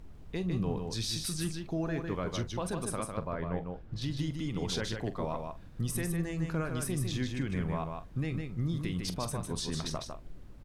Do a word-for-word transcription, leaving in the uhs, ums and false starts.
円の実質実行レートが じゅっパーセント 下がった場合の ジーディーピー の押し上げ効果はにせんねんからにせんじゅうきゅうねんは年 にてんいちパーセント としていました。